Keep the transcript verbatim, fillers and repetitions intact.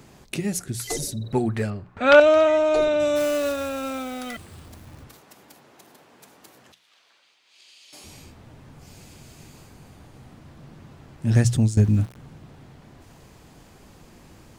Qu'est-ce que c'est ce bordel? Ah Restons zen.